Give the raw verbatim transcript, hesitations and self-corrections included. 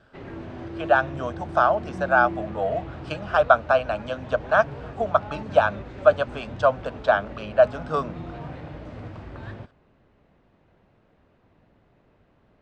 Khi đang nhồi thuốc pháo thì xảy ra vụ nổ khiến hai bàn tay nạn nhân dập nát, khuôn mặt biến dạng và nhập viện trong tình trạng bị đa chấn thương.